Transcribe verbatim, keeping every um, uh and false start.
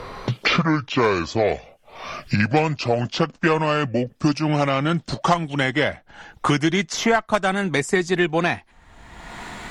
출을자에서 이번 정책 변화의 목표 중 하나는 북한군에게 그들이 취약하다는 메시지를 보내